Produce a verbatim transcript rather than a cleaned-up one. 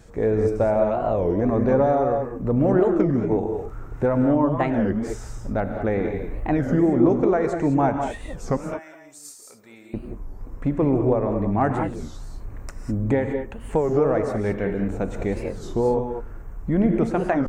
is that, oh, you know, there are, the more local you go, there are more dynamics that play. And if you localize too much, sometimes the people who are on the margins get further isolated in such cases. So you need to sometimes